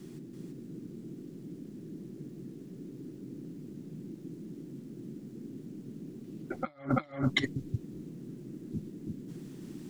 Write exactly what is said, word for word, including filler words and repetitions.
Ah, ah, ok.